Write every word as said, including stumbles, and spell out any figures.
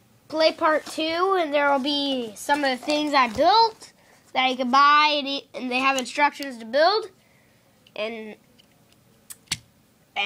play part two, and there will be some of the things I built that you can buy, and, and they have instructions to build. And